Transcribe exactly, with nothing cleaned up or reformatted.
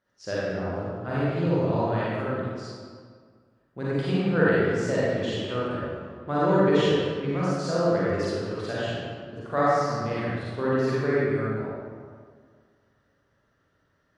said Robin. "I have healed all my infirmities." When the king heard it, he said to Bishop Turpin, "My lord bishop, we must celebrate this with a procession, with crosses and banners, for it is a great miracle."